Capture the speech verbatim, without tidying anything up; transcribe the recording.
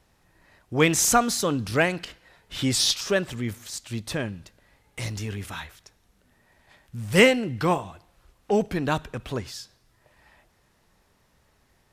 When Samson drank, his strength re- returned and he revived. Then God opened up a place